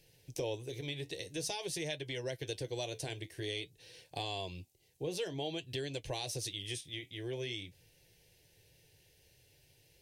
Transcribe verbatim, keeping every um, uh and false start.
though. I mean, it, this obviously had to be a record that took a lot of time to create. Um, was there a moment during the process that you just you, you really